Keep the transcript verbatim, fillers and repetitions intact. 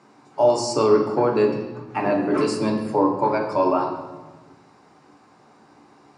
also recorded an advertisement for Coca-Cola.